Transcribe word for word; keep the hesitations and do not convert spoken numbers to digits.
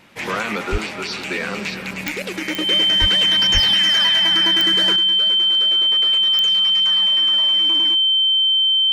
Parameters, this is the answer.